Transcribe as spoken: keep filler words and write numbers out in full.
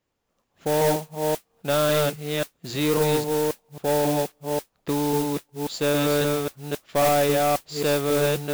four nine zero four two seven five seven